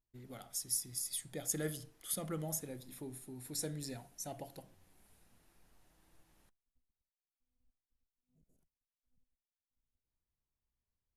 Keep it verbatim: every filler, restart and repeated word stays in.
Et voilà, c'est c'est- c'est super, c'est la vie. Tout simplement, c'est la vie. Il faut, faut, faut s'amuser, hein. C'est important.